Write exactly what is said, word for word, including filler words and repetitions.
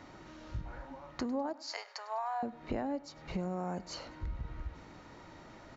двадцать два пять пять